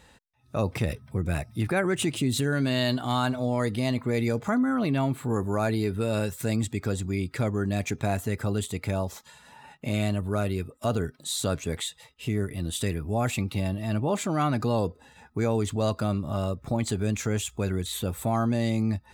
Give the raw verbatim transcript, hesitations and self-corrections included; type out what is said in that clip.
Okay, we're back. You've got Richard Q. Zimmerman on Organic Radio, primarily known for a variety of uh, things because we cover naturopathic, holistic health, and a variety of other subjects here in the state of Washington and also around the globe. We always welcome uh, points of interest, whether it's uh, farming,